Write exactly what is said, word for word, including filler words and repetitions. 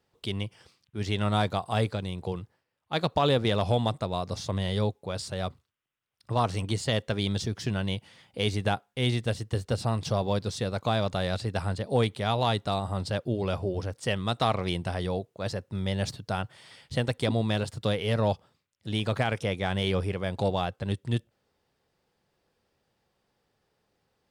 niin kyllä siinä on aika, aika, niin kuin, aika paljon vielä hommattavaa tuossa meidän joukkueessa ja varsinkin se, että viime syksynä niin ei sitä, ei sitä sitten sitä Sanchoa voitu sieltä kaivata ja sitähän se oikea laitaahan se Ole huusi, että sen mä tarviin tähän joukkueeseen, että me menestytään. Sen takia mun mielestä toi ero liiga kärkeäkään ei ole hirveän kova, että nyt, nyt